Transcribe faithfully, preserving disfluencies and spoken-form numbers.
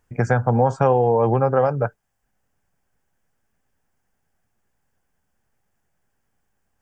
que sean famosas o alguna otra banda.